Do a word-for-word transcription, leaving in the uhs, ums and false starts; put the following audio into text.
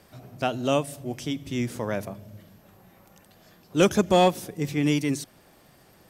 that love will keep you forever. Look above if you need inspiration.